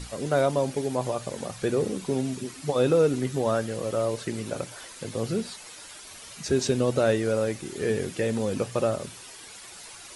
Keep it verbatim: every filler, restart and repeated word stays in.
una gama un poco más baja nomás, pero con un modelo del mismo año, ¿verdad? O similar. Entonces, se, se nota ahí, ¿verdad? Que, eh, que hay modelos para,